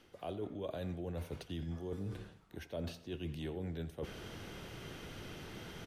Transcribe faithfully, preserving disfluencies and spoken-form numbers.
alle Ureinwohner vertrieben wurden, gestand die Regierung den Ver